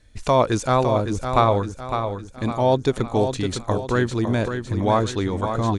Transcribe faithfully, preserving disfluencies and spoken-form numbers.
Thought is allied with power, and all difficulties are bravely met and wisely overcome.